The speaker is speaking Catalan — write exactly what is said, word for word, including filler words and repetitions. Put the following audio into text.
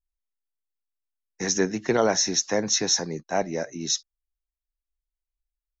Es dediquen a l'assistència sanitària i